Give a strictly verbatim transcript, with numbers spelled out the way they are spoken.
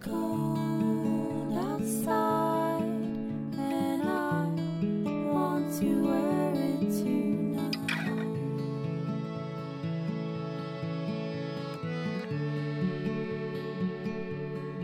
cold outside, and I want to wear it tonight.